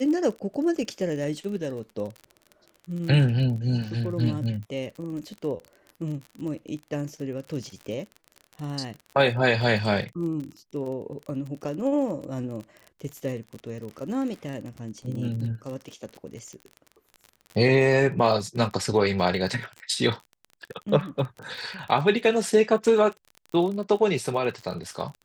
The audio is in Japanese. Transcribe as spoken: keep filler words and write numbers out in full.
でならここまで来たら大丈夫だろうと、ううんうんん、うんところもあっうんうんうん。て、うん、ちょっと、うん、もう一旦それは閉じて、はい。はいはいはいはい。うん、ちょっと、あの、他の、あの、手伝えることをやろうかな、みたいな感じうんうにん。変わってきたとこです。ええ、まあ、なんかすごい今ありがたい話を。うん。アフリカの生活はどんなとこに住まれてたんですか？